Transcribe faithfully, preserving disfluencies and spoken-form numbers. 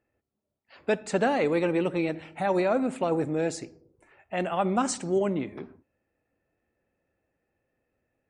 But today we're going to be looking at how we overflow with mercy. And I must warn you,